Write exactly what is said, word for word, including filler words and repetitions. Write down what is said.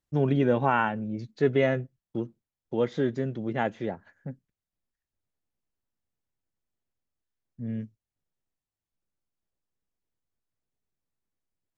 努力的话，你这边读博士真读不下去呀。嗯